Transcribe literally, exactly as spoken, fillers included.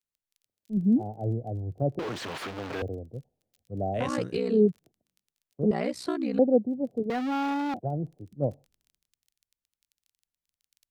Ujú. A al al muchacho, uy, se me fue el nombre de repente, de la Ay, Edison. el la Edison y el otro tipo se llama Ramsey, no.